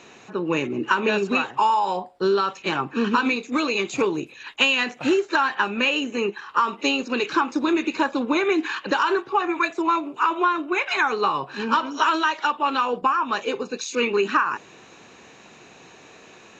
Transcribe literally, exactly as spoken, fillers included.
the women. I mean, That's we right. all loved him. Mm-hmm. I mean, really and truly. And he's done amazing um, things when it comes to women, because the women, the unemployment rates among, among women are low. Mm-hmm. um, unlike up on Obama, it was extremely high.